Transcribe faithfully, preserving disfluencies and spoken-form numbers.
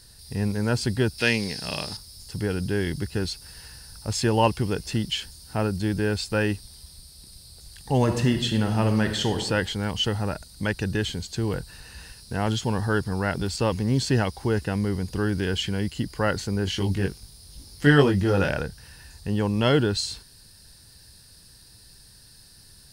And, and that's a good thing uh, to be able to do, because I see a lot of people that teach how to do this. They only teach, you know, how to make short section. They don't show how to make additions to it. Now I just want to hurry up and wrap this up, and you see how quick I'm moving through this. You know, you keep practicing this, you'll get fairly good at it. And you'll notice